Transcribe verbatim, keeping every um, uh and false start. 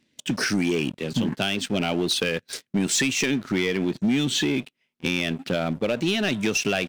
to create. And sometimes when I was a musician, creating with music, and uh, but at the end, I just like